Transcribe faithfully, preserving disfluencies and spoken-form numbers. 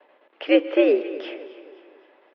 Kritik.